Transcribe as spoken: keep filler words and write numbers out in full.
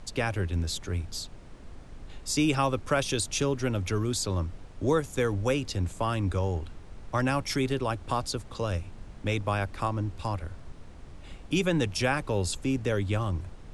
scattered in the streets. See how the precious children of Jerusalem, worth their weight in fine gold, are now treated like pots of clay made by a common potter. Even the jackals feed their young,